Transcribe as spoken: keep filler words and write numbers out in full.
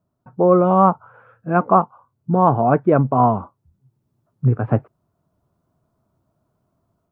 โปลอแล้วก็หม้อหอเจียมปอนี่ภาษา